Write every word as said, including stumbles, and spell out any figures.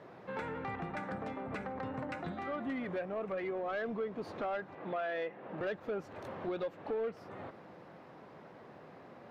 तो जी बहनों और भाइयों, I am going to start my breakfast with of course